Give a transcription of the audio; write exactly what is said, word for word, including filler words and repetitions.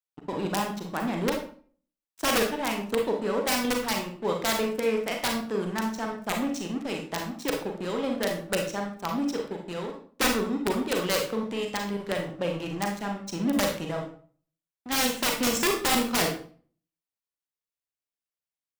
của Ủy ban Chứng khoán Nhà nước. Sau đợt phát hành, số cổ phiếu đang lưu hành của ca bê xê sẽ tăng từ năm trăm sáu mươi chín phẩy tám triệu cổ phiếu lên gần bảy trăm sáu mươi triệu cổ phiếu, tương ứng vốn điều lệ công ty tăng lên gần bảy nghìn năm trăm chín mươi bảy tỷ đồng. Ngay sau khi rút tên khỏi